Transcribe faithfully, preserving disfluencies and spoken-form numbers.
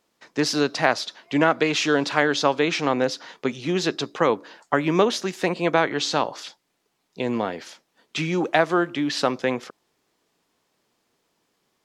This is a test. Do not base your entire salvation on this, but use it to probe. Are you mostly thinking about yourself in life? Do you ever do something for